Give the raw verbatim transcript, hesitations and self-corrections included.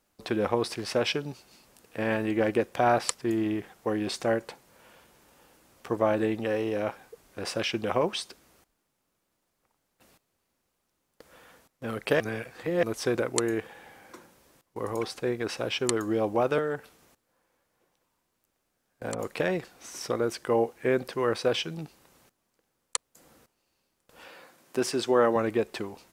to the hosting session, and you gotta get past the where you start providing a, uh, a session to host. Okay, here let's say that we we're hosting a session with real weather. Okay, so let's go into our session. This is where I want to get to.